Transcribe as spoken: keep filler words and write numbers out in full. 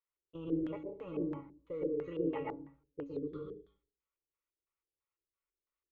En esta escena se despliega Jesús